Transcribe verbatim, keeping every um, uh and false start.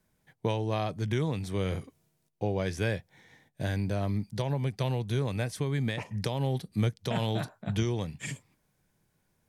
Well, uh, the Doolins were always there. And um, Donald McDonald Doolin, that's where we met. Donald McDonald Doolin.